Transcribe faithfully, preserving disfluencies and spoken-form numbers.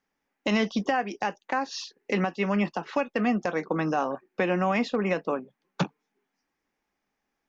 En el Kitab at-Kash el matrimonio está fuertemente recomendado, pero no es obligatorio.